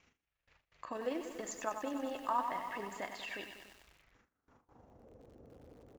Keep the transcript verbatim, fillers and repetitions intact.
Collins is dropping me off at Prinsep Street.